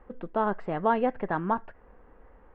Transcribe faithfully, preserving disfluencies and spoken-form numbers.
Juttu taakse ja vaan jatketaan matkaa.